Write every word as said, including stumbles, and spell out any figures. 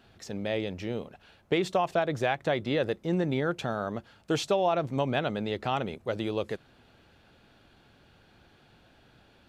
in May and June, based off that exact idea that in the near term, there's still a lot of momentum in the economy, whether you look at